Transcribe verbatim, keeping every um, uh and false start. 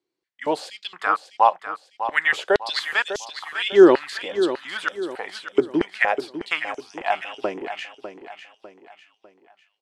You will see them down below. When your script is finished, create your own skin user interface with Blue Cat's K U M language.